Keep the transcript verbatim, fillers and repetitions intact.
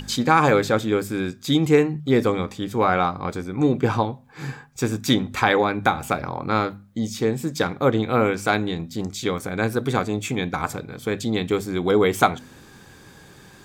其他还有消息就是今天叶总有提出来啦，就是目标就是进台湾大赛哦。那以前是讲二零二三年进季后赛，但是不小心去年达成了，所以今年就是微微上。